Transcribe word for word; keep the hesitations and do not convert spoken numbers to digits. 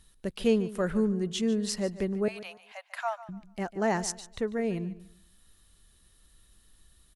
The king for whom the Jews had been waiting had come at last to reign.